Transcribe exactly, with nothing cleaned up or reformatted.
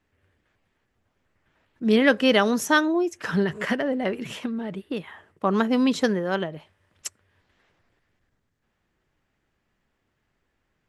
Mirá lo que era, un sándwich con la cara de la Virgen María, por más de un millón de dólares.